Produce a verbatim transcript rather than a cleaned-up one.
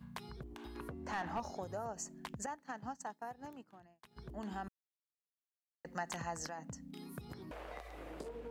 تنها خداست. زن تنها سفر نمی کنه، اون هم خدمت حضرت.